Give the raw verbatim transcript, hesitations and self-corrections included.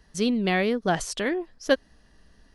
Mary Lester said